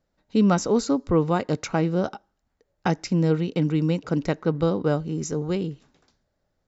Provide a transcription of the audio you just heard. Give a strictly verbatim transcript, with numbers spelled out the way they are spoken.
He must also provide A travel itinerary and remain contactable while he is away